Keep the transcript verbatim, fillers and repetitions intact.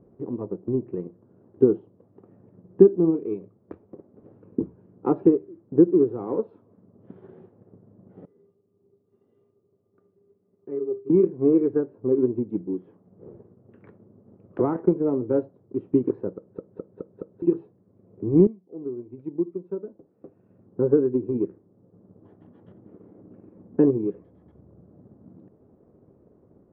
omdat het niet klinkt. Dus, tip nummer één. Als je dit uw saus en je wordt hier neergezet met uw digiboost. Waar kunt u dan het best uw speakers zetten? Speakers niet onder uw digiboost kunt zetten, dan zetten die hier. En hier.